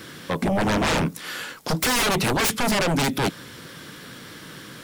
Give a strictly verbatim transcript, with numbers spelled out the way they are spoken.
뭐냐면 국회의원이 되고 싶은 사람들이 또